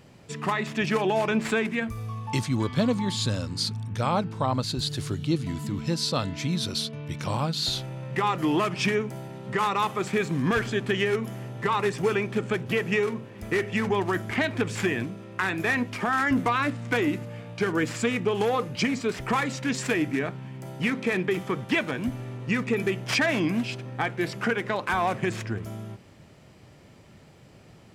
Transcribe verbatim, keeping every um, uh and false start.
Christ is your Lord and Savior? If you repent of your sins, God promises to forgive you through His Son, Jesus, because God loves you. God offers His mercy to you. God is willing to forgive you if you will repent of sin and then turn by faith to receive the Lord Jesus Christ as Savior. You can be forgiven. You can be changed at this critical hour of history.